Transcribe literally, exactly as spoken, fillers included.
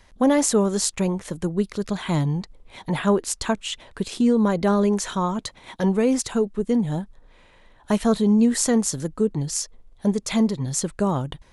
When I saw the strength of the weak little hand, and how its touch could heal my darling's heart and raised hope within her, I felt a new sense of the goodness and the tenderness of God.